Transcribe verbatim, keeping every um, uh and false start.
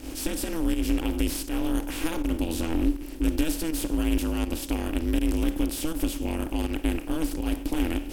sits in a region of the stellar habitable zone, the distance range around the star emitting liquid surface water on an Earth-like planet